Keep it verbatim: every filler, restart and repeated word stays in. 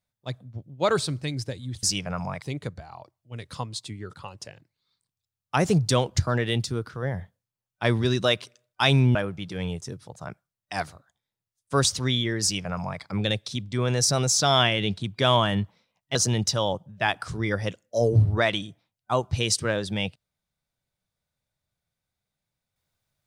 Like, what are some things that you th even I'm like think about when it comes to your content? I think don't turn it into a career. I really like, I knew I would be doing YouTube full time ever. First three years even, I'm like, I'm going to keep doing this on the side and keep going. It wasn't until that career had already outpaced what I was making.